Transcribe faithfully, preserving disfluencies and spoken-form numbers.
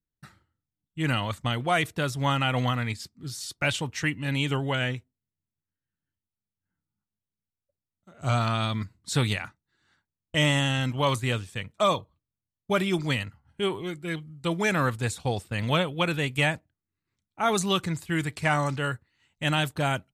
you know, if my wife does one, I don't want any special treatment either way. Um, so yeah. And what was the other thing? Oh, what do you win? Who, the, the winner of this whole thing, what, what do they get? I was looking through the calendar and I've got